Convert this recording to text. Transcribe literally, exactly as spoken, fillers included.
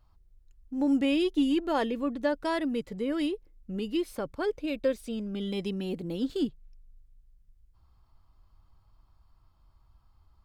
मुंबई गी बालीवुड दा घर मिथदे होई मिगी सफल थिएटर सीन मिलने दी मेद नेईं ही।